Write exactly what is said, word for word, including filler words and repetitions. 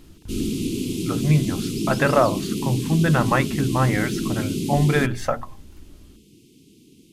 Los niños, aterrados, confunden a Michael Myers con el "hombre del saco".